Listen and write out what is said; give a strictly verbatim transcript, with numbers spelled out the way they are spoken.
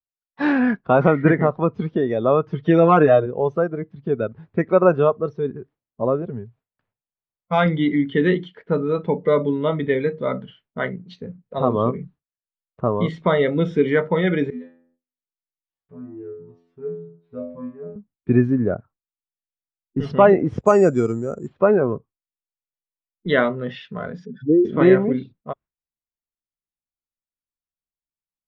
Kankam direkt aklıma Türkiye geldi ama Türkiye'de var yani. Olsaydı direkt Türkiye'den. Tekrardan cevapları söyle alabilir miyim? Hangi ülkede iki kıtada da toprağı bulunan bir devlet vardır? Hangi işte? Anladım Tamam. soruyu. Tamam. İspanya, Mısır, Japonya, Brezilya. İspanya, Mısır, Japonya. Brezilya. Hı hı. İspanya İspanya diyorum ya. İspanya mı? Yanlış maalesef. Ne, İspanya full. neymiş?